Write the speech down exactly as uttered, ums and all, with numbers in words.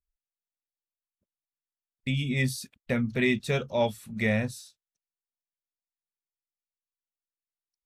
T is temperature of gas.